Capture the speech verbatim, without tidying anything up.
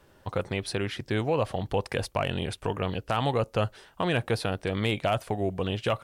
népszerűsítő Vodafone Podcast Pioneers programja támogatta, aminek köszönhetően még átfogóbban és gyakran